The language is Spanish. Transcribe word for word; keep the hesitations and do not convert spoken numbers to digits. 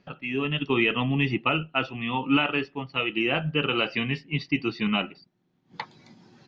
partido en el gobierno municipal asumió la responsabilidad de relaciones institucionales.